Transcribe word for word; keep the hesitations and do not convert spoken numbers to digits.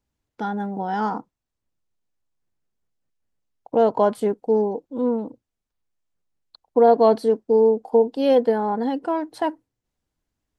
나는 거야. 그래가지고, 응, 그래가지고, 거기에 대한 해결책